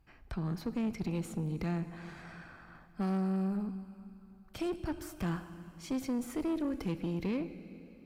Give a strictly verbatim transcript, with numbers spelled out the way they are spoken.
더 소개해 드리겠습니다. 어, K-팝 스타 시즌 쓰리로 데뷔를